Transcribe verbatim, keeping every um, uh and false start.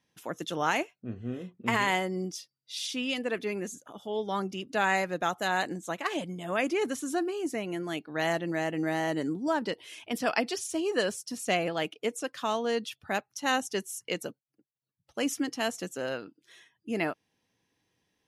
fourth of July. Mm-hmm, mm-hmm. And she ended up doing this whole long deep dive about that. And it's like, I had no idea. This is amazing. And like read and read and read and loved it. And so I just say this to say, like, it's a college prep test. It's, it's a placement test. It's a, you know,